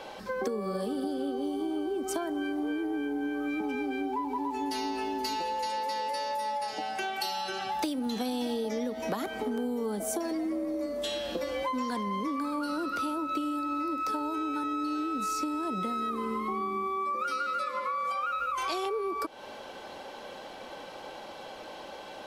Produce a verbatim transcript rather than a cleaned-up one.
tuổi xuân. Tìm về lục bát mùa xuân, ngẩn ngơ theo tiếng thơ ngân xưa đời. Em